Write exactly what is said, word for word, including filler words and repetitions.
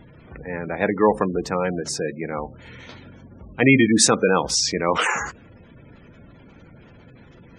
And I had a girlfriend at the time that said, you know, I need to do something else, you know.